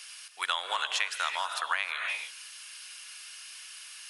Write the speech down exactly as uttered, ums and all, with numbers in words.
We don't want to chase them off to range.